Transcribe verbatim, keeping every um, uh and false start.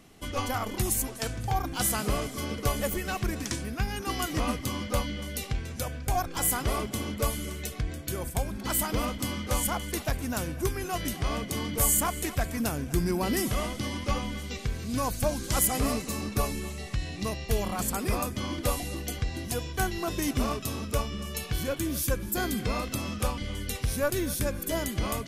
Jarusu e por asano e fina bridi minanga no malibi yo por asano yo faut asano sapita kina yumi lobi sapita kina yumi wani no faut asano no por asani you been my baby Jerry je t'aime Jerry je t'aime